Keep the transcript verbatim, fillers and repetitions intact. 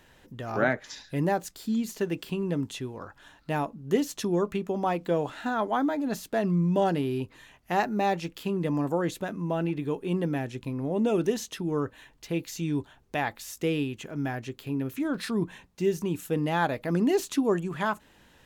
Doug. Correct. And that's Keys to the Kingdom tour. Now, this tour, people might go, huh, why am I going to spend money at Magic Kingdom when I've already spent money to go into Magic Kingdom? Well, no, this tour takes you backstage of Magic Kingdom. If you're a true Disney fanatic, I mean, this tour, you have